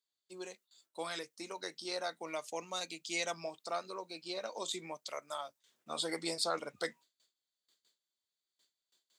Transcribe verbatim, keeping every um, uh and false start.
libre, con el estilo que quiera, con la forma de que quiera, mostrando lo que quiera o sin mostrar nada. No sé qué piensas al respecto.